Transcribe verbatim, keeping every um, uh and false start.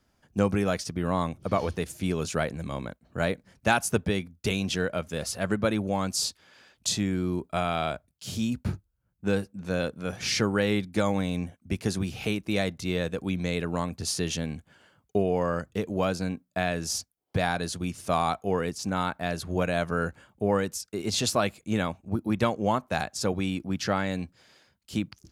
Nobody likes to be wrong about what they feel is right in the moment, right? That's the big danger of this. Everybody wants to uh, keep the the the charade going because we hate the idea that we made a wrong decision, or it wasn't as bad as we thought, or it's not as whatever, or it's it's just like, you know, we, we don't want that. So we we try and keep